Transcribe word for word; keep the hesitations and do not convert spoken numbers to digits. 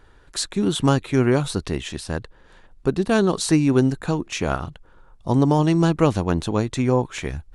"Excuse my curiosity," she said, "but did I not see you in the coach-yard on the morning my brother went away to Yorkshire?"